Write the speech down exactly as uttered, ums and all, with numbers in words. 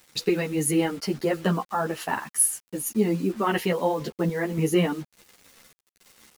Speedway Museum to give them artifacts. Because, you know, you want to feel old when you're in a museum.